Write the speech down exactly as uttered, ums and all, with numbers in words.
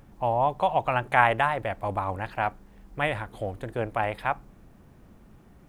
อ๋อก็ออกกำลังกายได้แบบเบาๆนะครับไม่หักโหมจนเกินไปครับ